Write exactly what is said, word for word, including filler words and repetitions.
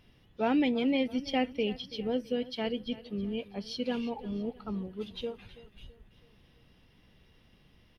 Bamenye neza icyateye iki kibazo cyari gitumye ashyiramo umwuka mu buryo